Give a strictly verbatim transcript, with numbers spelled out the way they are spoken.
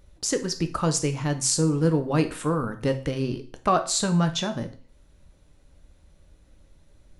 Perhaps it was because they had so little white fur that they thought so much of it.